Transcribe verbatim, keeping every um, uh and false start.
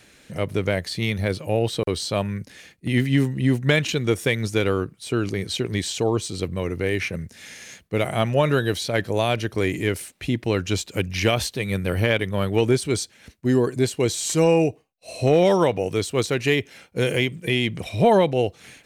of the vaccine has also some, you've, you've, you've mentioned the things that are certainly, certainly sources of motivation, but I'm wondering if psychologically, if people are just adjusting in their head and going, well, this was, we were, this was so horrible. This was such a, a, a horrible